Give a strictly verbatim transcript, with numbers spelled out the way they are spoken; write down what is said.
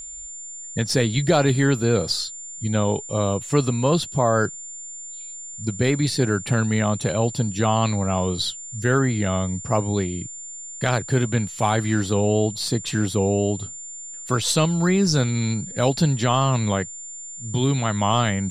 and say, you got to hear this. You know, uh, for the most part, the babysitter turned me on to Elton John when I was very young, probably, God, could have been five years old, six years old. For some reason, Elton John, like, blew my mind.